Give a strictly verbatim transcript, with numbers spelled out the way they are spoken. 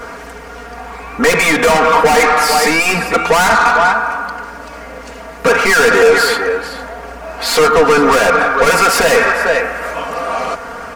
Maybe you don't quite see the plaque, but here it is, circled in red. What does it say?